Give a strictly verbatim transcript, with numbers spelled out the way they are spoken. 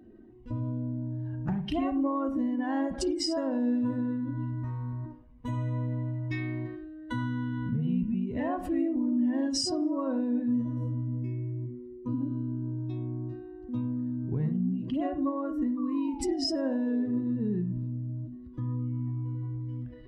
I get more than I deserve. Maybe everyone has some worth. When we get more than we deserve.